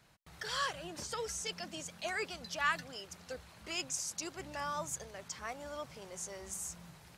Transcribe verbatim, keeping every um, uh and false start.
God, I am so sick of these arrogant jagweeds with their big, stupid mouths and their tiny little penises.